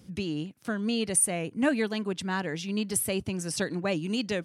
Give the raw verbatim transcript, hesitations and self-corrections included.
be for me to say, no, your language matters. You need to say things a certain way. You need to